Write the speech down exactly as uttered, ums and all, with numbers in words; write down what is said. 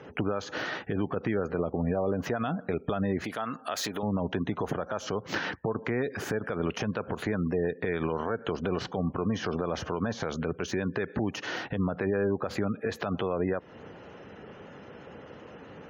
infraestructuras educativas de la Comunidad Valenciana, el Plan Edificant, ha sido un auténtico fracaso porque cerca del ochenta por ciento de eh, los retos, de los compromisos, de las promesas del presidente Puig en materia de educación están todavía